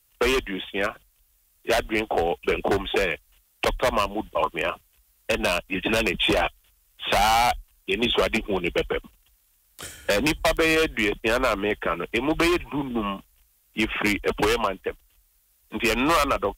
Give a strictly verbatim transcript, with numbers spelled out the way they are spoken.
Bay Dusia, ya drink or Bencom say, Doctor Mahmoud Baumia, and a Yajana Sa, Yeniswadi Huni and if I be a Dusiana American, a mobile dunum, if free a poem antem. The no another